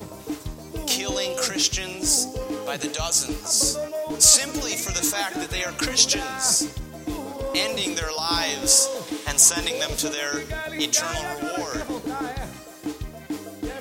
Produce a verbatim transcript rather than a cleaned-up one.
killing Christians by the dozens, simply for the fact that they are Christians, ending their lives and sending them to their eternal reward.